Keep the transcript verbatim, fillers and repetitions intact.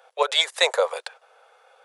What do you think of it?